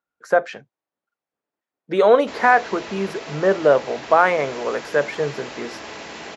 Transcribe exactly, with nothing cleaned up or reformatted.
exception. The only catch with these mid-level biangle exceptions is